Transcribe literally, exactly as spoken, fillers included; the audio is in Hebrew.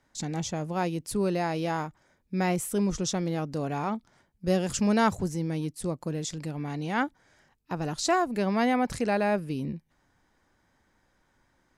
שנה שעברה הייצוא אליה היה מאה עשרים ושלושה מיליארד דולר, בערך שמונה אחוז מהייצוא הכולל של גרמניה, אבל עכשיו גרמניה מתחילה להבין